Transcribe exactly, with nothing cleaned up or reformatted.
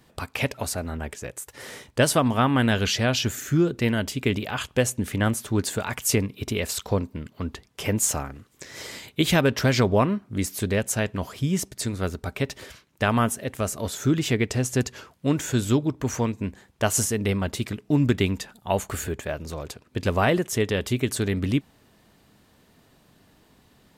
Parkett auseinandergesetzt. Das war im Rahmen meiner Recherche für den Artikel die acht besten Finanztools für Aktien, E T Fs, Konten und Kennzahlen. Ich habe Treasure One, wie es zu der Zeit noch hieß, beziehungsweise Parkett, damals etwas ausführlicher getestet und für so gut befunden, dass es in dem Artikel unbedingt aufgeführt werden sollte. Mittlerweile zählt der Artikel zu den beliebten